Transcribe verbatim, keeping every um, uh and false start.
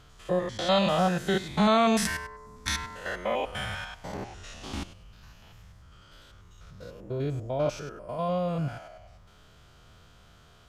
percent on his hand. There you go. Leave washer on.